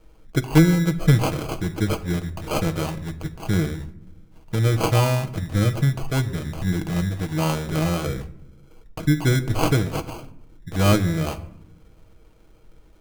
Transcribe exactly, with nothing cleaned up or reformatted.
The queen and the princess were just ready to set out with the king, when I saw advancing toward them from the end of the lion eye. Too late to say, Yaya.